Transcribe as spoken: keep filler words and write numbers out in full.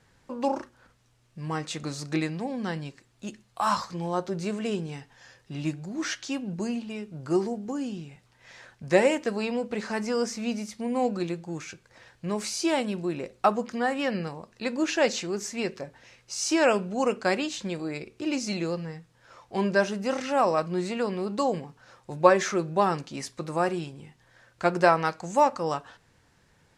Дур! Мальчик взглянул на них и ахнул от удивления. Лягушки были голубые. До этого ему приходилось видеть много лягушек, но все они были обыкновенного лягушачьего цвета, серо-буро-коричневые или зеленые. Он даже держал одну зеленую дома в большой банке из-под варенья. Когда она квакала,